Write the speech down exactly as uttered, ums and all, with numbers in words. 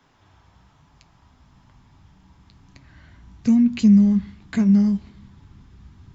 дом кино канал